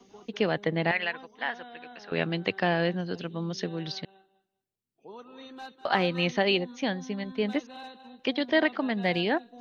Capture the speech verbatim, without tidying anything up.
y que va a tener a largo plazo, porque pues obviamente cada vez nosotros vamos evolucionando en esa dirección, ¿sí me entiendes? Que yo te recomendaría